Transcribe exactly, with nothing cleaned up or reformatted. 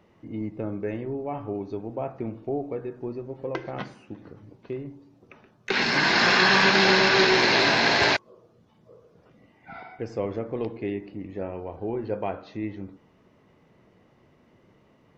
e também o arroz. Eu vou bater um pouco, aí depois eu vou colocar açúcar, ok? Pessoal, já coloquei aqui já o arroz, já bati junto